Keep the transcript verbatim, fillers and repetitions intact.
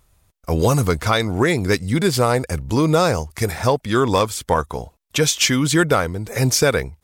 A one-of-a-kind ring that you design at Blue Nile can help your love sparkle. Just choose your diamond and setting.